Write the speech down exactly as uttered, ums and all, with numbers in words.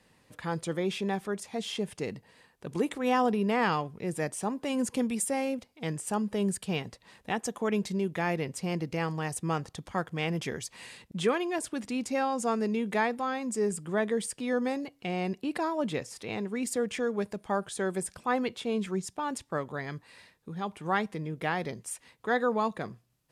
Conservation efforts has shifted. The bleak reality now is that some things can be saved and some things can't. That's according to new guidance handed down last month to park managers. Joining us with details on the new guidelines is Gregor Skierman, an ecologist and researcher with the Park Service Climate Change Response Program, who helped write the new guidance. Gregor, welcome.